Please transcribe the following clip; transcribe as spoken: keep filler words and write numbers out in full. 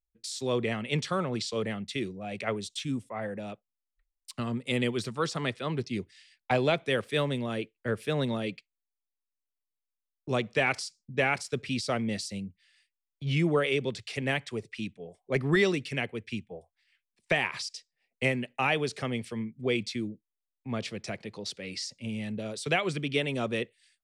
slow down, internally slow down too. Like I was too fired up. Um, and it was the first time I filmed with you. I left there filming like, or feeling like, like that's, that's the piece I'm missing. You were able to connect with people, like really connect with people fast. And I was coming from way too much of a technical space. And uh, so that was the beginning of it.